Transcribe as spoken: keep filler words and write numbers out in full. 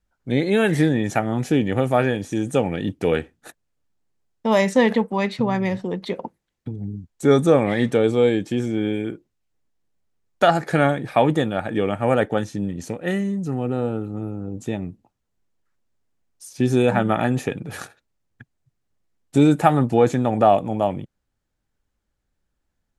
你因为其实你常常去，你会发现其实这种人一堆，对，所以就不会去外面嗯，喝酒。嗯，只有这种人一堆，所以其实大家可能好一点的，有人还会来关心你说，哎，怎么了？嗯，这样其实还蛮嗯，安全的，就是他们不会去弄到弄到你。